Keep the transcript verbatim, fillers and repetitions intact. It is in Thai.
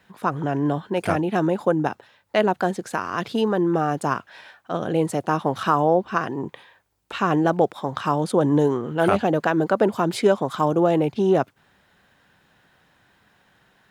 ฝั่งนั้นเนาะในการที่ทำให้คนแบบได้รับการศึกษาที่มันมาจากเอ่อเลนส์สายตาของเขาผ่านผ่านระบบของเขาส่วนหนึ่งแล้วในขณะเดียวกันมันก็เป็นความเชื่อของเขาด้วยในที่แบบ